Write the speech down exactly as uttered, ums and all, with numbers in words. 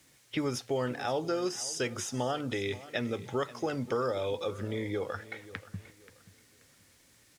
He was born Aldo Sigismondi in the Brooklyn borough of New York.